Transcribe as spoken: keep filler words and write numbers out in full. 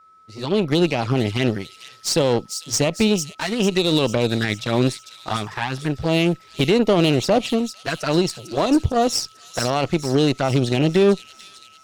He's only really got Hunter Henry. So Zeppi, I think he did a little better than Mac Jones um, has been playing. He didn't throw an interception. That's at least one plus that a lot of people really thought he was going to do.